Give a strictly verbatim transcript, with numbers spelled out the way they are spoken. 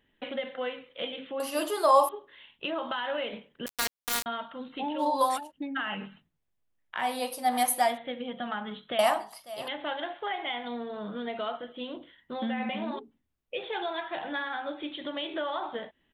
Depois ele fugiu de novo e roubaram ele. Levaram para um sítio longe demais. Aí aqui na minha cidade teve retomada de terra. E minha sogra foi, né, num, num negócio assim, num lugar uhum. bem longe. E chegou na, na, no sítio de uma idosa.